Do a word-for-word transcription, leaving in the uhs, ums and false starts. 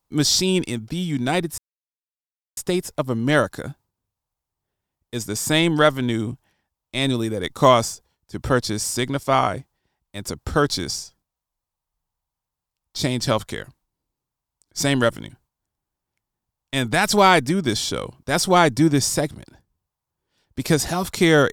machine in the United States of America is the same revenue annually that it costs to purchase Signify and to purchase Change Healthcare. Same revenue. And that's why I do this show. That's why I do this segment. Because healthcare